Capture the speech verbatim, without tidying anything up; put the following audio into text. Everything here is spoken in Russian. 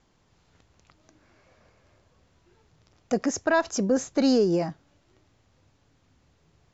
так исправляйте быстрее